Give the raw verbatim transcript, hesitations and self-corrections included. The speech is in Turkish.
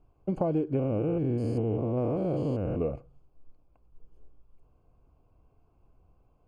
faaliyetleri